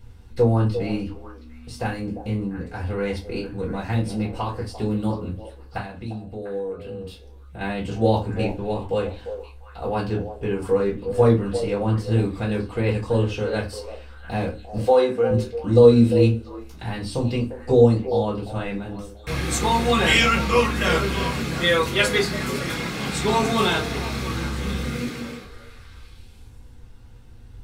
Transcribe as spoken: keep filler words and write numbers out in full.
Don't want to be standing in at a race beating with my hands in my pockets doing nothing, uh, being bored and uh, just walking people walk by. I want a bit of vibrancy. I want to kind of create a culture that's uh, vibrant, lively, and something going all the time. And score one. Here, yes, please. Score one.